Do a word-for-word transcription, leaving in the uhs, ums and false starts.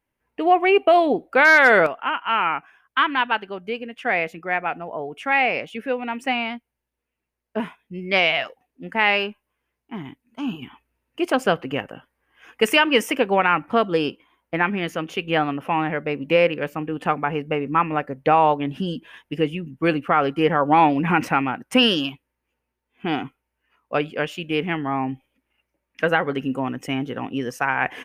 Do a reboot, girl. Uh-uh. I'm not about to go dig in the trash and grab out no old trash. You feel what I'm saying? Ugh, no. Okay? God, damn. Get yourself together. Because, see, I'm getting sick of going out in public and I'm hearing some chick yelling on the phone at her baby daddy or some dude talking about his baby mama like a dog in heat because you really probably did her wrong nine times out of ten. Huh. Or, or she did him wrong. Because I really can go on a tangent on either side.